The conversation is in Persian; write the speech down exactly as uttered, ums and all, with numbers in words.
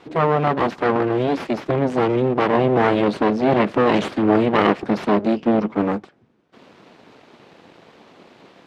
می‌تواند از توانایی سیستم زمین برای مهیاسازی رفاه اجتماعی و اقتصادی دور کند.